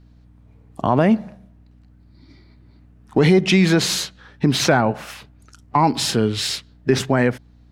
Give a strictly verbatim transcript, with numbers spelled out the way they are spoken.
Are they? Well, here Jesus himself answers this way of